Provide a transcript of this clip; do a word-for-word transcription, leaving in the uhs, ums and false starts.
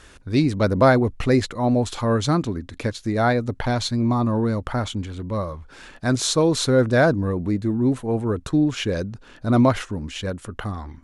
These, by the by, were placed almost horizontally to catch the eye of the passing monorail passengers above, and so served admirably to roof over a tool shed and a mushroom shed for Tom.